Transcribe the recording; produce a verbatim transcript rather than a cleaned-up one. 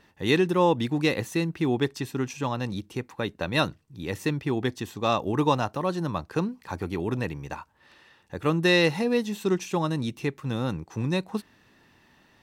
예를 들어 미국의 에스 앤 피 오백 지수를 추정하는 이티에프가 있다면 이 에스 앤 피 오백 지수가 오르거나 떨어지는 만큼 가격이 오르내립니다. 그런데 해외 지수를 추정하는 이티에프는 국내 코스